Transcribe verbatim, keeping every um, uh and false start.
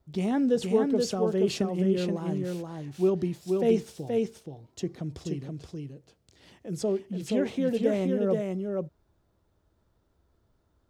began this began work, this of, salvation work of salvation in your life, in your life will be will faithful, be faithful to complete, to complete it. it. And so and if so you're here if today, you're here and, you're today a, and you're a